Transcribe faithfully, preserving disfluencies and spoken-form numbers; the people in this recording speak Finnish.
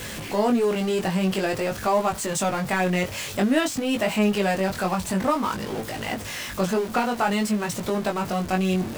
on juuri niitä henkilöitä, jotka ovat sen sodan käyneet ja myös niitä henkilöitä, jotka ovat sen romaanin lukeneet. Koska kun katsotaan Ensimmäistä tuntematonta, niin